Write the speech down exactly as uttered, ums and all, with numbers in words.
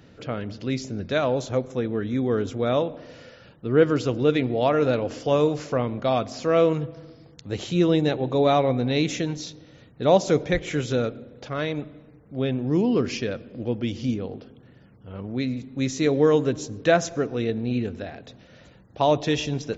times, at least in the Dells, hopefully where you were as well. The rivers of living water that will flow from God's throne, the healing that will go out on the nations. It also pictures a time when rulership will be healed. Uh, we, we see a world that's desperately in need of that. Politicians that